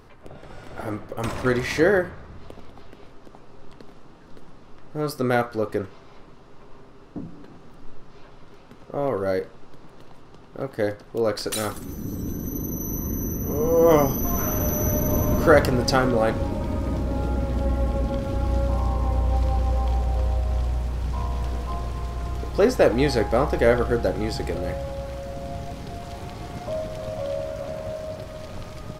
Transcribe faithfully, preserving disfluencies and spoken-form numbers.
I'm, I'm pretty sure. How's the map looking? Alright. Okay, we'll exit now. Oh, crack in the timeline. It plays that music, but I don't think I ever heard that music in there.